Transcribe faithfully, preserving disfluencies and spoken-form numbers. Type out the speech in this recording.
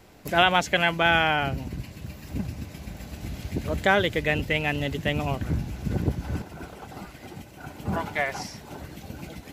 Bukalah maskernya bang. Takut kali kegantengannya ditengok orang. Prokes.